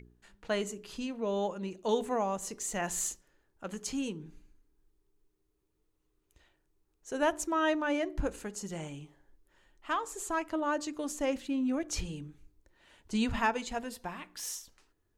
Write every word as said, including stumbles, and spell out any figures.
plays a key role in the overall success of the team. So that's my, my input for today. How's the psychological safety in your team? Do you have each other's backs?